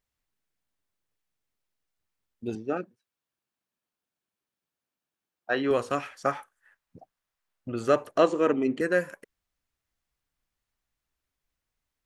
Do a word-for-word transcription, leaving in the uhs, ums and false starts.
بالظبط. ايوه صح صح. بالظبط، اصغر من كده.